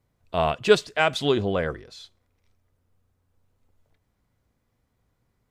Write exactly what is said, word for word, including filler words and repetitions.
Uh, just absolutely hilarious.